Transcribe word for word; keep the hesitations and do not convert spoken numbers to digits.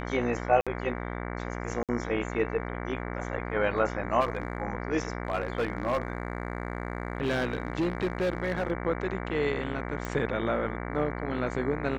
quién está, quién, es que son seis, siete películas, hay que verlas en orden, como tú dices, para eso hay un orden. Claro, yo intenté verme Harry Potter y que en la tercera, la verdad, no, como en la segunda,